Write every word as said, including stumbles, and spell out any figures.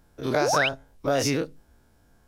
en casa, va a decir,